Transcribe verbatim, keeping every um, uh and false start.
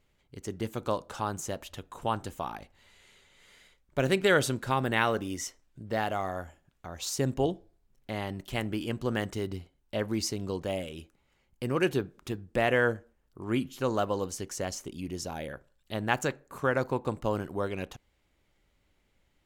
It's a difficult concept to quantify. But I think there are some commonalities that are, are simple and can be implemented every single day in order to, to better reach the level of success that you desire. And that's a critical component we're going to talk